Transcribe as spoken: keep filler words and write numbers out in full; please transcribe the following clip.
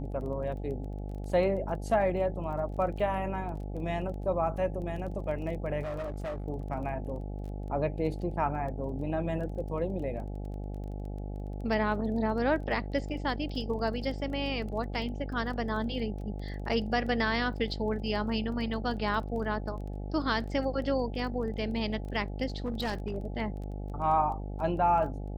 कर लो या फिर सही अच्छा आइडिया है तुम्हारा, पर क्या है ना कि मेहनत का बात है तो मेहनत तो करना ही पड़ेगा। अगर अच्छा फूड खाना है तो, अगर टेस्टी खाना है तो बिना मेहनत के थोड़ी मिलेगा। बराबर बराबर, और प्रैक्टिस के साथ ही ठीक होगा। अभी जैसे मैं बहुत टाइम से खाना बना नहीं रही थी, एक बार बनाया फिर छोड़ दिया, महीनों महीनों का गैप हो रहा था, तो हाथ से वो जो क्या बोलते हैं मेहनत प्रैक्टिस छूट जाती है, पता है। हाँ, अंदाज